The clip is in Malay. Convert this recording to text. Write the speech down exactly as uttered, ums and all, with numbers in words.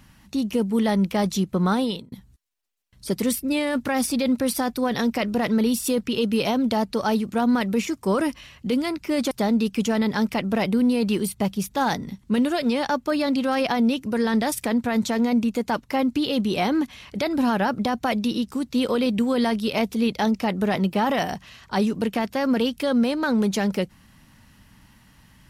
tiga bulan gaji pemain. Seterusnya, Presiden Persatuan Angkat Berat Malaysia P A B M Dato' Ayub Rahmat bersyukur dengan kejayaan di Kejohanan Angkat Berat Dunia di Uzbekistan. Menurutnya, apa yang diraih Anik berlandaskan perancangan ditetapkan P A B M dan berharap dapat diikuti oleh dua lagi atlet angkat berat negara. Ayub berkata mereka memang menjangka